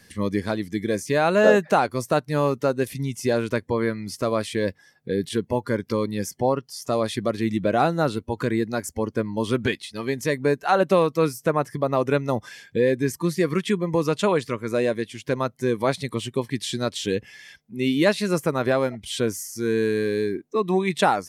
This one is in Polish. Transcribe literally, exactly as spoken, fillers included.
Myśmy odjechali w dygresję, ale tak. tak, ostatnio ta definicja, że tak powiem, stała się, że poker to nie sport, stała się bardziej liberalna, że poker jednak sportem może być. No więc jakby, ale to, to jest temat chyba na odrębną dyskusję. Wróciłbym, bo zacząłeś trochę zajawiać już temat właśnie koszykówki trzy na trzy. I ja się zastanawiałem przez no, długi czas,